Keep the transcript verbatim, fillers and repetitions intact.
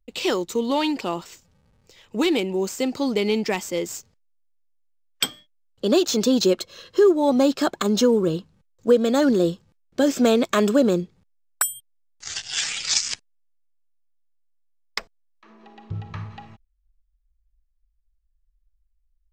a kilt or loincloth. Women wore simple linen dresses. In ancient Egypt, who wore makeup and jewellery? Women only, both men and women.